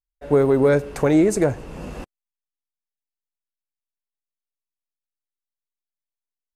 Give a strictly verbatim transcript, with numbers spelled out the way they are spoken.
where we were twenty years ago.